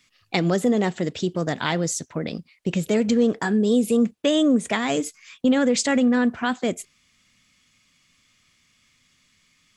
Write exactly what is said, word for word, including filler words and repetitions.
and wasn't enough for the people that I was supporting, because they're doing amazing things, guys. You know, they're starting nonprofits.